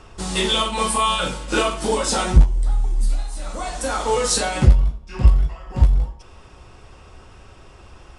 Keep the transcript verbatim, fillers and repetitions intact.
In love my fall, love portion. Portion.